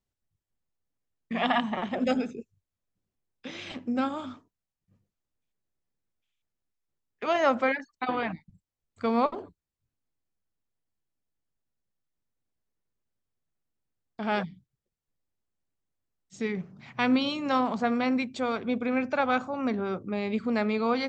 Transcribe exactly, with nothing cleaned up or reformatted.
Entonces, no. Bueno, pero eso está bueno. ¿Cómo? Ajá, sí. A mí no, o sea, me han dicho, mi primer trabajo me lo me dijo un amigo, oye,